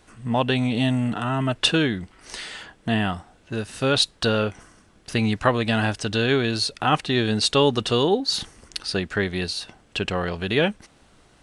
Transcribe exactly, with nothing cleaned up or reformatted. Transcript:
modding in Arma two. Now, the first uh, thing you're probably going to have to do is, after you've installed the tools, see previous tutorial video,